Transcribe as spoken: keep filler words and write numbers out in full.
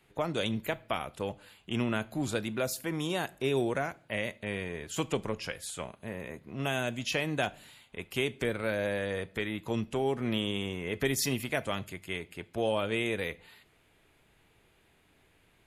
quando è incappato in un'accusa di blasfemia e ora è eh, sotto processo. Eh, una vicenda eh, che per, eh, per i contorni e per il significato anche che, che può avere